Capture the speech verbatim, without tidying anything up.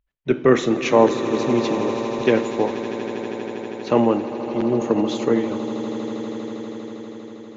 The person Charles was meeting was therefore someone he knew from Australia.